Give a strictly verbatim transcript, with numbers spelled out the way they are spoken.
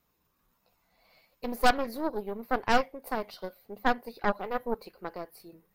Im Sammelsurium von alten Zeitschriften fand sich auch ein Erotikmagazin.